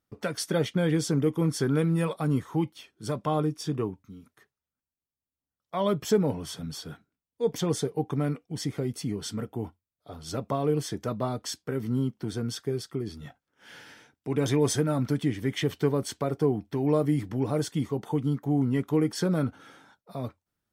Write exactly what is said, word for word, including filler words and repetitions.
Tak strašné, že jsem dokonce neměl ani chuť zapálit si doutník. Ale přemohl jsem se. Opřel se o kmen usychajícího smrku a zapálil si tabák z první tuzemské sklizně. Podařilo se nám totiž vykšeftovat s partou toulavých bulharských obchodníků několik semen a